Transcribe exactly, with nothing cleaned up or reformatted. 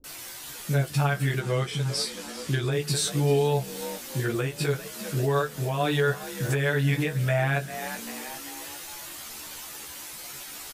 You don't have time for your devotions. You're late to school. You're late to work. While you're there, you get mad.